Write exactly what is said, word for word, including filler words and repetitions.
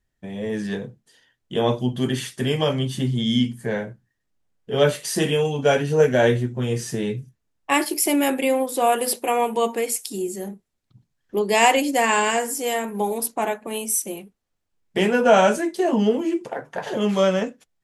Indonésia. E é uma cultura extremamente rica. Eu acho que seriam lugares legais de conhecer. Acho que você me abriu os olhos para uma boa pesquisa. Lugares da Ásia bons para conhecer. Pena da Ásia que é longe pra caramba, né?